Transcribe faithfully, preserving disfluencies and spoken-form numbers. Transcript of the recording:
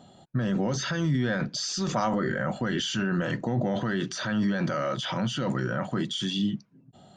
美国参议院司法委员会是美国国会参议院的常设委员会之一。